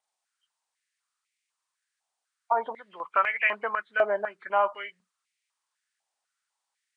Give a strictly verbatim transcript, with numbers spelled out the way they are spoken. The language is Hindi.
हाँ, तो मतलब दोस्ताना के टाइम पे मतलब है ना इतना कोई